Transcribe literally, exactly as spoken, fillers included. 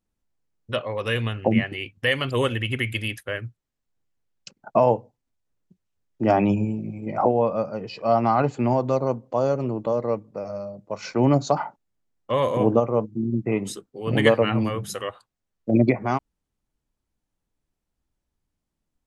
لا هو دايما هم- يعني دايما هو اللي بيجيب الجديد، فاهم. اه يعني هو آه، آه، انا عارف ان هو درب بايرن ودرب آه، برشلونة صح، اه اه. ودرب مين تاني، وبس- ونجح ودرب معاهم قوي مين بصراحه. ونجح معاهم.